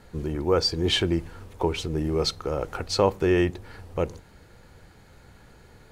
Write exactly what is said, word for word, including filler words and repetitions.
In the U S initially, of course, then the U S uh, cuts off the aid, but